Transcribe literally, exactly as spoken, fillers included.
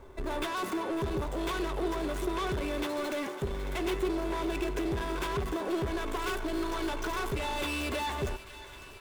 Anything I want me getting now, I know when I pass, me know when I cough, yeah, eat that.